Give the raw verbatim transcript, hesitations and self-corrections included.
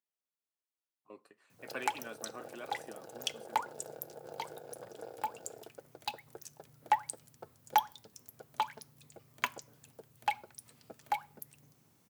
Ok. Eh, pero ¿y no es mejor que la reciban juntos entonces?